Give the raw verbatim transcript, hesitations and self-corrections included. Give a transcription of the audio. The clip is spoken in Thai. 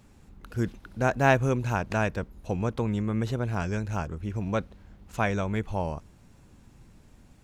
คือได้ได้เพิ่มถาดได้แต่ผมว่าตรงนี้มันไม่ใช่ปัญหาเรื่องถาดว่ะพี่ผมว่าไฟเราไม่พอ